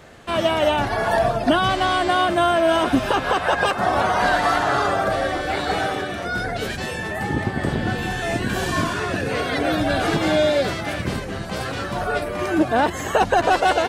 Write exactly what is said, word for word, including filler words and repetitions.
Yeah, yeah. No, no, no, no, no.